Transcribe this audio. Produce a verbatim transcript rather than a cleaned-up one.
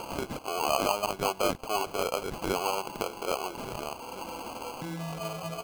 fifty-four. I, I gotta go back toward the other C L O because that one's, uh,